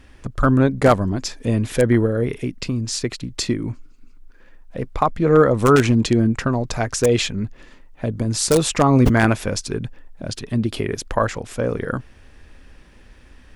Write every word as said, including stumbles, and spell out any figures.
the permanent government in February eighteen sixty-two. A popular aversion to internal taxation had been so strongly manifested as to indicate its partial failure.